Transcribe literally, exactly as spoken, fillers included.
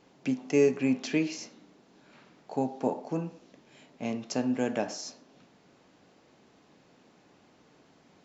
Peter Gilchrist Koh Poh Koon and Chandra Das